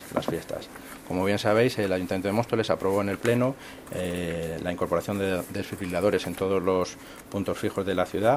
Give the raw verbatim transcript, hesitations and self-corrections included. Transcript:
las fiestas. Como bien sabéis, el Ayuntamiento de Móstoles aprobó en el Pleno eh, la incorporación de desfibriladores en todos los puntos fijos de la ciudad.